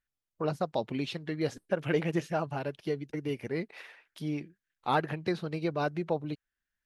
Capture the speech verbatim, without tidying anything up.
थोड़ा सा पॉपुलेशन पे भी असर पड़ेगा, जैसे आप भारत की अभी तक देख रहे हैं कि आठ घंटे सोने के बाद भी पॉपुलेशन